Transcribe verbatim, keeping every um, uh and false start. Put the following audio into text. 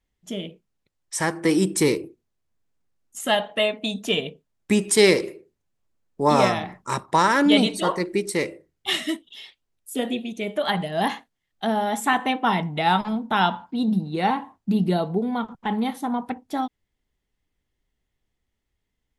C. Sate ice. Sate pice. Pice. Wah, Iya. apaan nih Jadi tuh sate pice? sate pice itu adalah eh, sate Padang, tapi dia digabung makannya sama pecel.